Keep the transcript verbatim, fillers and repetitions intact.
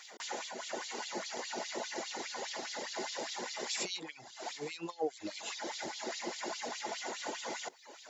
фильм виновный.